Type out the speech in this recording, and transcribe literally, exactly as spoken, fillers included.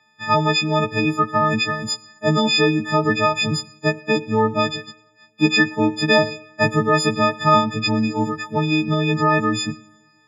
how much you want to pay for car insurance, and I'll show you coverage options that fit your budget. Get your quote today at Progressive dot com to join the over twenty-eight million drivers who